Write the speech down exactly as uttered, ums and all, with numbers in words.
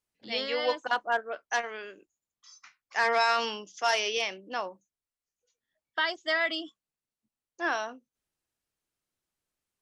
Then yes. you woke up ar ar around five A M No. five thirty. No.